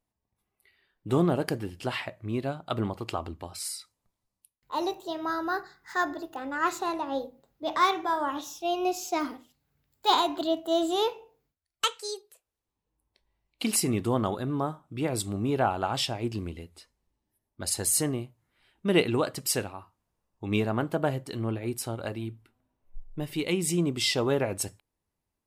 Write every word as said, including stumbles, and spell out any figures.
دونا ركضت تلحق ميرا قبل ما تطلع بالباص. قالت لي ماما خبرك عن عشاء العيد بأربعة وعشرين الشهر، تقدري تيجي؟ أكيد. كل سنة دونا وإمها بيعزموا ميرا على عشاء عيد الميلاد، بس هالسنة مرق الوقت بسرعة وميرا ما انتبهت إنه العيد صار قريب. ما في أي زينة بالشوارع تذكر.